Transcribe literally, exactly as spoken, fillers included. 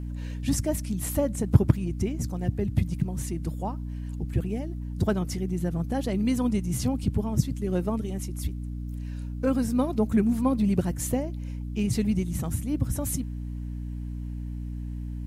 jusqu'à ce qu'il cède cette propriété, ce qu'on appelle pudiquement ses droits, au pluriel, droit d'en tirer des avantages, à une maison d'édition qui pourra ensuite les revendre et ainsi de suite. Heureusement, donc, le mouvement du libre accès et celui des licences libres sensibilisent